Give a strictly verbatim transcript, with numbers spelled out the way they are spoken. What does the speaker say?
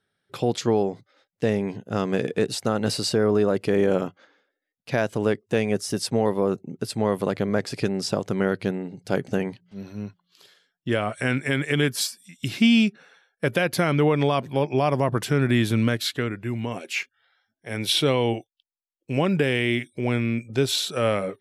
cultural thing. Um, it, it's not necessarily like a uh, Catholic thing. It's it's more of a it's more of like a Mexican South American type thing. Mm-hmm. Yeah, and and and it's he at that time there wasn't a lot a lot of opportunities in Mexico to do much, and so one day when this uh,